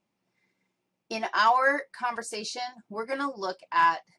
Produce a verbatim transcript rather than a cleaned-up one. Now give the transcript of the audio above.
In our conversation, we're going to look at